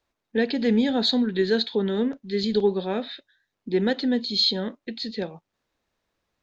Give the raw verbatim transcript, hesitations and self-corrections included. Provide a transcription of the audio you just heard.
L'Académie rassemble des astronomes, des hydrographes, des mathématiciens, et cetera.